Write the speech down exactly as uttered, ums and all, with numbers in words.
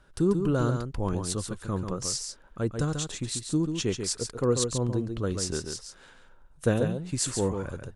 Two blunt points of a compass. I touched his two cheeks at corresponding places, then his forehead.